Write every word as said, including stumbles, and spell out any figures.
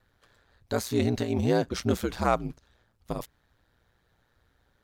Dass wir hinter ihm her geschnüffelt haben, war